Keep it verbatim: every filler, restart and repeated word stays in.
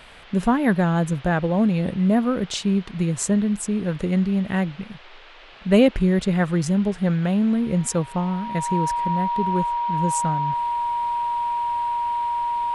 The fire gods of Babylonia never achieved the ascendancy of the Indian Agni. They appear to have resembled him mainly insofar as he was connected with the sun.